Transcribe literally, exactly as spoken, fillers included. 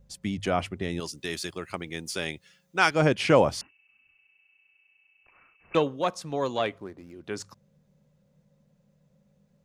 Speed, Josh McDaniels, and Dave Ziegler coming in saying, nah, go ahead, show us. So what's more likely to you? Does